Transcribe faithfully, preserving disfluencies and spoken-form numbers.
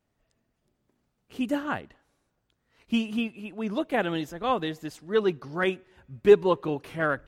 He died. He, he, he, we look at him and he's like, oh, there's this really great biblical character.